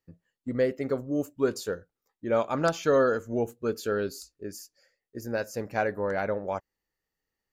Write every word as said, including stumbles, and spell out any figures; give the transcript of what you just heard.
You may think of Wolf Blitzer. You know, I'm not sure if Wolf Blitzer is is is in that same category. I don't watch